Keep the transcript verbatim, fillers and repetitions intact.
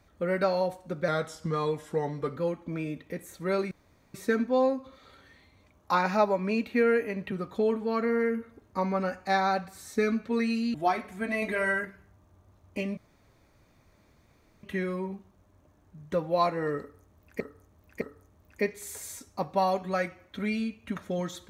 rid of the bad smell from the goat meat. It's really simple. I have a meat here into the cold water. I'm gonna add simply white vinegar into the water. It's about like three to four spoons.